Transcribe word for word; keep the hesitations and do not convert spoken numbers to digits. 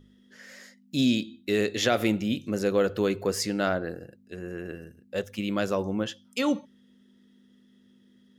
E uh, já vendi, mas agora estou a equacionar uh, adquirir mais algumas. Eu